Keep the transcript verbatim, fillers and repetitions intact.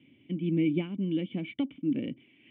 die Milliardenlöcher stopfen will.